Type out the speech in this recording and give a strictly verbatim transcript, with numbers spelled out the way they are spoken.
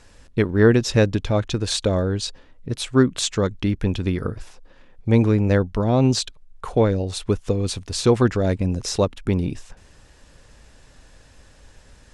It reared its head to talk to the stars. Its roots struck deep into the earth, mingling their bronzed coils with those of the silver dragon that slept beneath.